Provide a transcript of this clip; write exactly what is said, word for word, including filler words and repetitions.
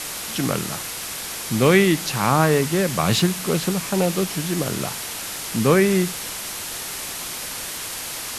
주지 말라. 너희 자아에게 마실 것을 하나도 주지 말라. 너희